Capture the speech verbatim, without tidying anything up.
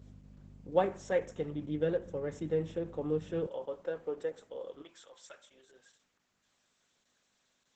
White sites can be developed for residential, commercial, or hotel projects or a mix of such uses.